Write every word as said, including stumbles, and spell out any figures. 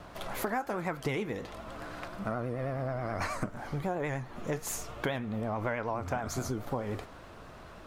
I forgot that we have David. Uh, yeah. we gotta, it's been, you know, a very long time since we've played.